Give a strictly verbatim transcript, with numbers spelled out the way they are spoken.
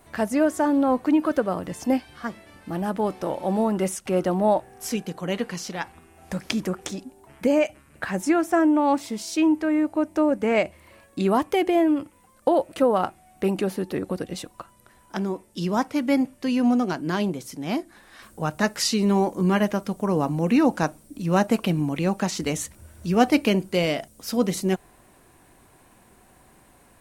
和代さんのお国言葉をですね、はい、学ぼうと思うんですけれども、ついてこれるかしら。ドキドキで、和代さんの出身ということで岩手弁を今日は勉強するということでしょうか。あの岩手弁というものがないんですね。私の生まれたところは盛岡、岩手県盛岡市です。岩手県ってそうですね、